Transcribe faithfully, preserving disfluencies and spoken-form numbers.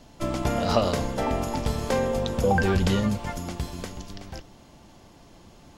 Uh, don't do it again.